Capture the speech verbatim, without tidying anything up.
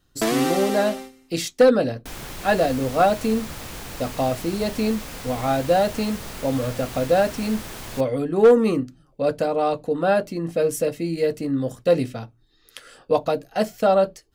المسلمون اشتملت على لغات ثقافية وعادات ومعتقدات وعلوم وتراكمات فلسفية مختلفة، وقد أثرت